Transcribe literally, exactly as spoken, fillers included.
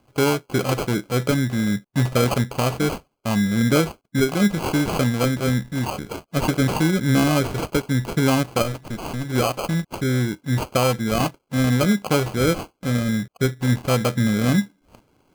go to how to open the installation process from Windows. You're going to see some rendering issues. As you can see, now it's taking too long for us to see the option to install the app. And let me close this and click the install button again.